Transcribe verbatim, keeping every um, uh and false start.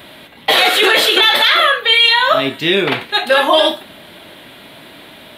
I bet you wish you got that on video. I do. The whole